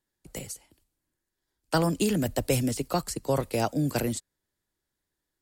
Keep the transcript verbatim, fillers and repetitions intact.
Talon ilmettä pehmesi kaksi korkeaa Unkarin